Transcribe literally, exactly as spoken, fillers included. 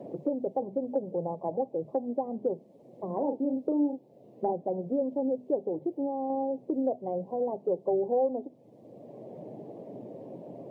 trên cái tầng trên cùng của nó có một cái không gian kiểu khá là riêng tư và dành riêng cho những kiểu tổ chức uh, sinh nhật này hay là kiểu cầu hôn này.